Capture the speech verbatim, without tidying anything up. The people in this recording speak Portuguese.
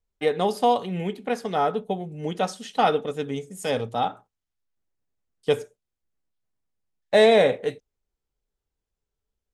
não só muito impressionado, como muito assustado, pra ser bem sincero, tá? Que as- É, é,